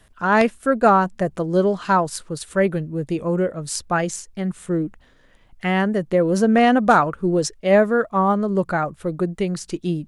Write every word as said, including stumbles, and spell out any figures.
I forgot that the little house was fragrant with the odor of spice and fruit, and that there was a man about who was ever on the lookout for good things to eat.